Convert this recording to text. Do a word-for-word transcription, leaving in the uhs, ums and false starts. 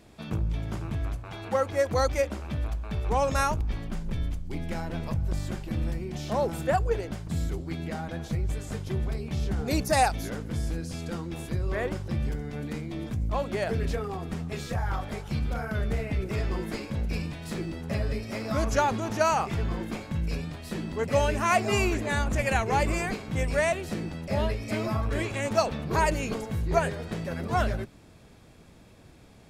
Work it, work it. Roll them out. We gotta up the circulation. Oh, step with it. So we gotta change the situation. Knee taps. Nervous system filled Ready? with the yearning. Oh, yeah. Gonna jump and shout and keep learning. M O V E to L E A R. Good job, good job. M O V E to We're going high knees now. Check it out right here. Get ready. One, two, three, and go. High knees. Run, run.